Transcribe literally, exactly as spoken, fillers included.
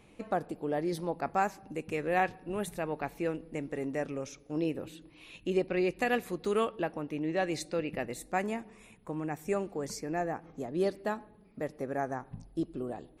particularismo capaz de quebrar nuestra vocación de emprenderlos unidos y de proyectar al futuro la continuidad histórica de España como nación cohesionada y abierta, vertebrada y plural.